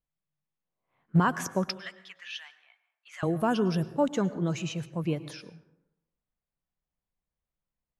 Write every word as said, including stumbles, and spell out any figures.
Max poczuł lekkie drżenie i zauważył, że pociąg unosi się w powietrzu.